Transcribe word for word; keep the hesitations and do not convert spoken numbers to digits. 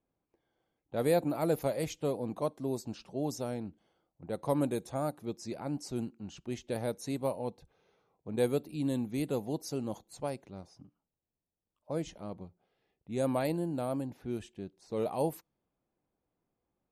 Da werden alle Verächter und Gottlosen Stroh sein, und der kommende Tag wird sie anzünden, spricht der Herr Zebaoth, und er wird ihnen weder Wurzel noch Zweig lassen. Euch aber, die ihr meinen Namen fürchtet, soll auf